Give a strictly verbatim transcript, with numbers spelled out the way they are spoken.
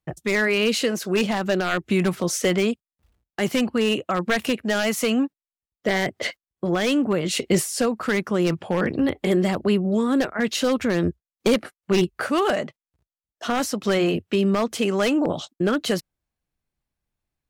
variations we have in our beautiful city. I think we are recognizing that language is so critically important and that we want our children, if we could, possibly be multilingual, not just